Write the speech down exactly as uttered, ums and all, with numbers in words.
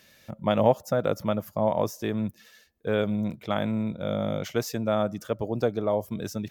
Meine Hochzeit, als meine Frau aus dem ähm, kleinen äh, Schlösschen da die Treppe runtergelaufen ist und ich